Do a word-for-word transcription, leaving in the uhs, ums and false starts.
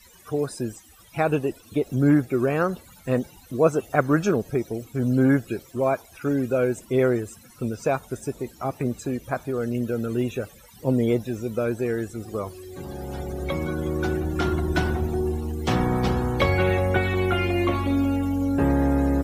courses, how did it get moved around, and was it Aboriginal people who moved it right through those areas from the South Pacific up into Papua and Indonesia on the edges of those areas as well.